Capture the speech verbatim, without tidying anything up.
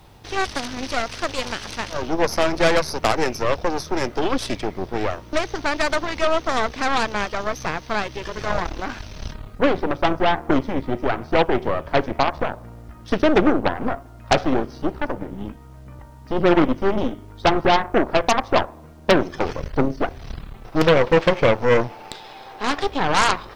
要等很久，特别麻烦。如果商家要是大点子或者数点东西就不会要。每次商家都会给我说开完了，叫我下次来，结果都搞忘了。为什么商家会拒绝向消费者开具发票？是真的用完了，还是有其他的原因？今天为你揭秘商家不开发票背后的真相。你们要开发票不？啊，开票了。